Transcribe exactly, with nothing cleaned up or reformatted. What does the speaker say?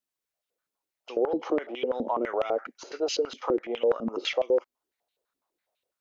The World Tribunal on Iraq, Citizens Tribunal and the Struggle